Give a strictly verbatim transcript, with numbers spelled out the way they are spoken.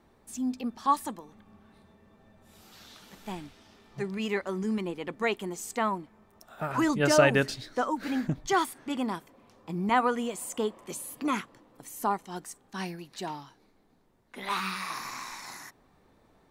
seemed impossible. But then, the reader illuminated a break in the stone. Ah, Quill yes, dove, I did. The opening just big enough, and narrowly escaped the snap of Sarfog's fiery jaw.